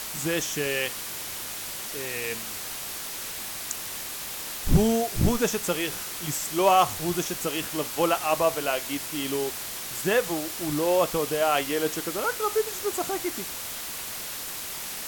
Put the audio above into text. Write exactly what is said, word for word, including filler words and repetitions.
זה ש הוא הוא זה שצריך לסלוח, הוא זה שצריך לבוא לאבא ולהגיד כאילו זה, והוא לא, אתה יודע, הילד שכזה רק רציתי שתשחק איתי.